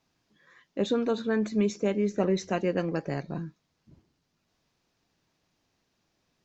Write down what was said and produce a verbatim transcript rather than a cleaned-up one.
És un dels grans misteris de la història d'Anglaterra.